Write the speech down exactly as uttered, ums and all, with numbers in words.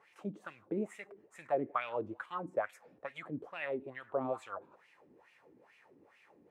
teach some basic synthetic biology concepts that you can play in your browser.